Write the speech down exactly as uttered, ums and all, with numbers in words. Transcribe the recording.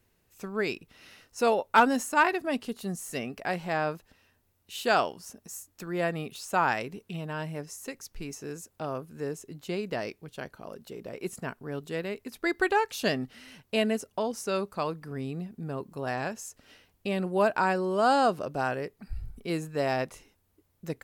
three. So on the side of my kitchen sink, I have shelves, three on each side, and I have six pieces of this jadeite, which I call it jadeite. It's not real jadeite, it's reproduction, and it's also called green milk glass. And what I love about it is that the